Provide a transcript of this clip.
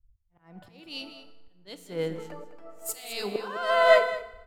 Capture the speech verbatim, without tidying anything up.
I'm Katie, and this is Say What?